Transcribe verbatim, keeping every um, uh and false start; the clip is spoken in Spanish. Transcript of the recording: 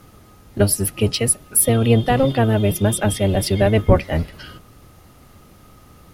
Los sketches se orientaron cada vez más hacia la ciudad de Portland.